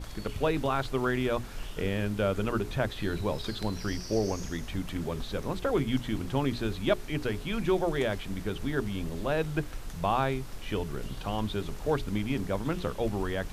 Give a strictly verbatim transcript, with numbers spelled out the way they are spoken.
Get the play, blast the radio, and uh, the number to text here as well, six one three, four one three, two two one seven. Let's start with YouTube, and Tony says, yep, it's a huge overreaction because we are being led by children. Tom says, of course, the media and governments are overreacting